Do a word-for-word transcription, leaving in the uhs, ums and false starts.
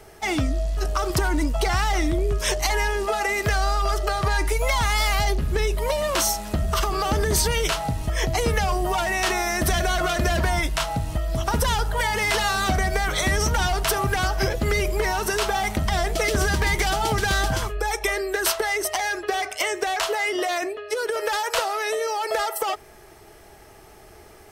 I'm turning game, and everybody knows my fucking name. Make music, I'm on the street, and you know what it is, and I run the beat. I talk really loud, and there is no tuna. Meek Mills is back, and he's a big owner. Back in the space, and back in that playland. You do not know it, you are not from